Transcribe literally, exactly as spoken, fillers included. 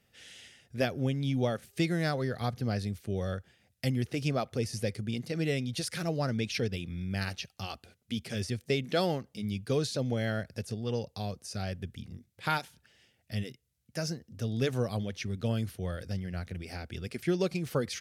that when you are figuring out what you're optimizing for and you're thinking about places that could be intimidating, you just kind of want to make sure they match up, because if they don't and you go somewhere that's a little outside the beaten path and it doesn't deliver on what you were going for, then you're not going to be happy. Like if you're looking for